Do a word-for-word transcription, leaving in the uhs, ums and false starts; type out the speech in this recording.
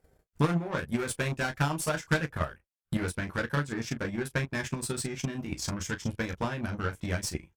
Learn more at usbank.com slash credit card. U S Bank credit cards are issued by U S Bank National Association N D. Some restrictions may apply. Member F D I C.